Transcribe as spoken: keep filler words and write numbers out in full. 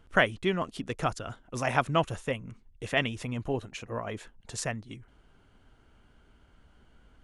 Pray do not keep the cutter, as I have not a thing, if anything important should arrive, to send you.